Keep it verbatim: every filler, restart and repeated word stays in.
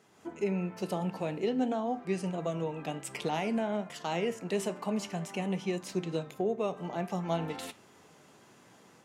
im Posaunenchor in Ilmenau. Wir sind aber nur ein ganz kleiner Kreis und deshalb komme ich ganz gerne hier zu dieser Probe, um einfach mal mit